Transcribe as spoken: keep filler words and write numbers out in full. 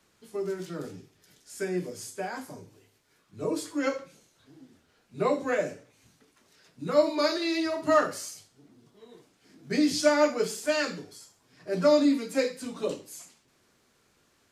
for their journey, save a staff only. No script, no bread, no money in your purse. Be shod with sandals, and don't even take two coats.